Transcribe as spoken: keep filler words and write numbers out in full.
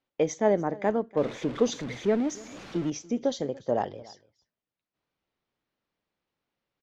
Está demarcado por circunscripciones y distritos electorales.